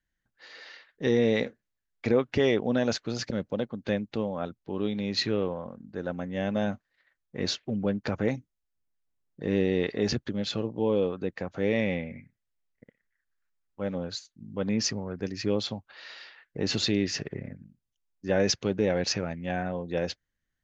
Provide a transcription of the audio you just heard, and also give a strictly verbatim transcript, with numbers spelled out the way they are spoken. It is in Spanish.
Eh, Creo que una de las cosas que me pone contento al puro inicio de la mañana es un buen café. Eh, ese primer sorbo de café, bueno, es buenísimo, es delicioso. Eso sí, se- ya después de haberse bañado, ya después